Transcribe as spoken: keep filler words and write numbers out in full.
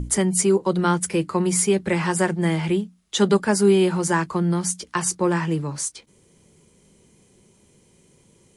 licenciu od Maltskej komisie pre hazardné hry, čo dokazuje jeho zákonnosť a spoľahlivosť.